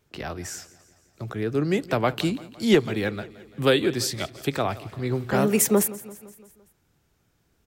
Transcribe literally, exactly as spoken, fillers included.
Que a Alice não queria dormir, estava aqui, e a Mariana veio, eu disse assim, ó, fica lá aqui comigo um bocado. Alice, mas...